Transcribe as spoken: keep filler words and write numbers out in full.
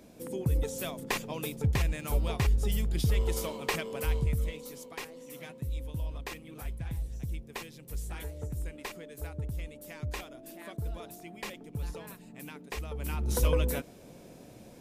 Fooling yourself, only depending on wealth. See, you can shake your salt and pepper, but I can't taste your spice. You got the evil all up in you like that. I keep the vision precise and send these critters out the candy cow cutter. Fuck the butter, see, we make it Mazona and knock this loving out the solar.